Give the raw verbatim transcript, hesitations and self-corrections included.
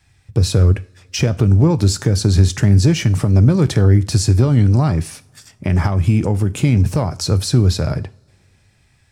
episode, Chaplain Will discusses his transition from the military to civilian life and how he overcame thoughts of suicide.